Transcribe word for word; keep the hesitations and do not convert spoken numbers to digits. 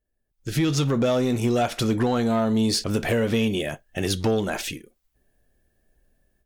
The fields of rebellion he left to the growing armies of the Paravania and his bull nephew.